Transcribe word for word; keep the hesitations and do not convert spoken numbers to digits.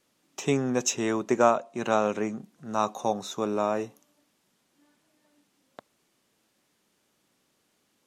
Thing na cheu tikah i ralring naa khawng sual lai.